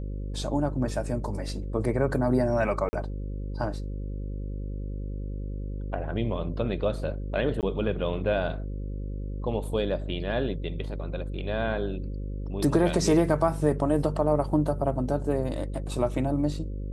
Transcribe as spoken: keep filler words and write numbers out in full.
o sea, una conversación con Messi, porque creo que no habría nada de lo que hablar, ¿sabes? Para mí un montón de cosas. Para mí vos le pregunta cómo fue la final y te empieza a contar la final. Muy ¿Tú crees que sería capaz de poner dos palabras juntas para contarte eh, la final Messi?